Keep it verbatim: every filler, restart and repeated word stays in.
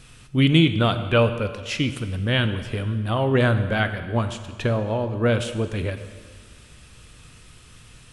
We need not doubt that the chief and the man with him now ran back at once to tell all the rest what they had